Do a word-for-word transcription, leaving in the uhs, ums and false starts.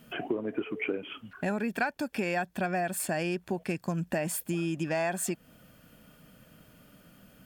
sicuramente successo. È un ritratto che attraversa epoche e contesti diversi.